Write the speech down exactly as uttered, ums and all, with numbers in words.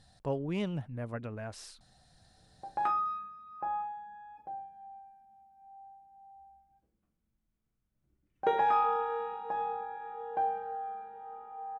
but win nevertheless.